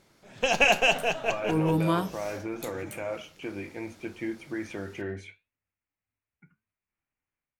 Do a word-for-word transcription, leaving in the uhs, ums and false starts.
Five Nobel Prizes are attached to the Institute's researchers.